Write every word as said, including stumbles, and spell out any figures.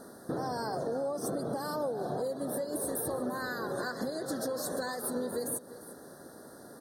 Ah, o hospital ele vem se somar à rede de hospitais universitários